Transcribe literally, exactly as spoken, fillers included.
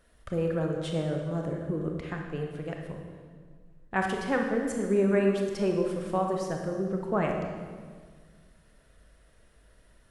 played round the chair of Mother, who looked happy and forgetful. After Temperance had rearranged the table for Father's supper, we were quiet.